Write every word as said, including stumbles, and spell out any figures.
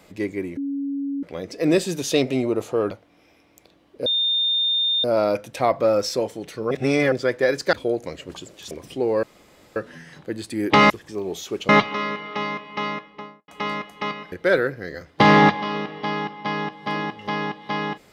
giggity lines. And this is the same thing you would have heard uh, at the top of uh, Soulful Terrain, things like that. It's got a hold function, which is just on the floor. If I just do it, there's a little switch on. Get better. There you go.